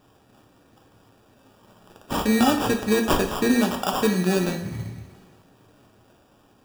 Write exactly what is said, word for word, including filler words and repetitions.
семнадцать лет о фильмах о футболе.